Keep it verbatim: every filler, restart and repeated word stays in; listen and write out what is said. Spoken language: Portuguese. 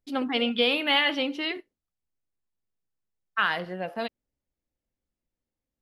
Não tem ninguém, né? A gente age, exatamente.